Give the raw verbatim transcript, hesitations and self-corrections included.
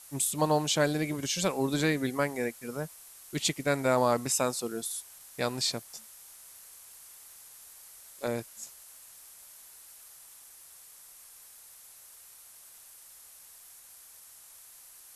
Müslüman olmuş halleri gibi düşünsen Urducayı bilmen gerekirdi. üç ikiden devam abi, sen soruyorsun. Yanlış yaptın. Evet.